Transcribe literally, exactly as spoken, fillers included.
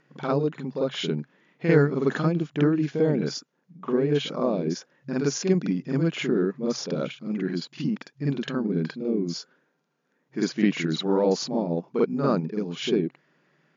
pallid complexion, hair of a kind of dirty fairness, grayish eyes, and a skimpy, immature mustache under his peaked, indeterminate nose. His features were all small, but none ill-shaped.